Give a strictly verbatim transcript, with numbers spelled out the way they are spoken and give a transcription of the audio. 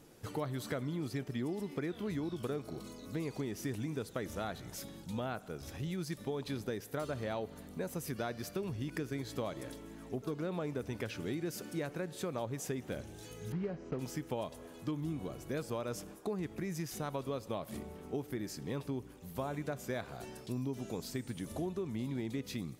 Percorre os caminhos entre Ouro Preto e Ouro Branco. Venha conhecer lindas paisagens, matas, rios e pontes da Estrada Real nessas cidades tão ricas em história. O programa ainda tem cachoeiras e a tradicional receita. Viação Cipó, domingo às dez horas, com reprise sábado às nove. Oferecimento Vale da Serra, um novo conceito de condomínio em Betim.